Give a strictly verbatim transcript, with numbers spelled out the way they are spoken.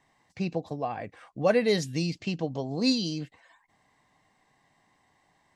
people collide, what it is these people believe